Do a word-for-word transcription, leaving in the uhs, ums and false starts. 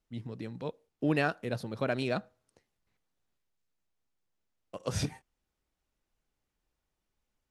mismo tiempo. Una era su mejor amiga. O sea,